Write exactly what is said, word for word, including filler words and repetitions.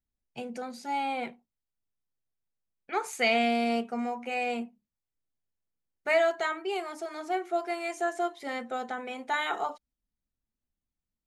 Entonces, no sé, como que, pero también, o sea, no se enfoca en esas opciones, pero también está